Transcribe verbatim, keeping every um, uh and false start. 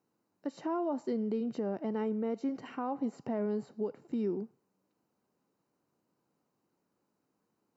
A child was in danger, and I imagined how his parents would feel.